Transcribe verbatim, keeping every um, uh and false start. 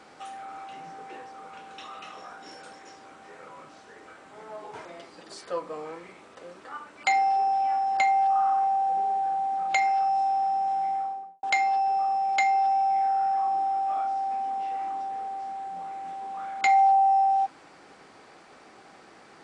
It's still going, I think.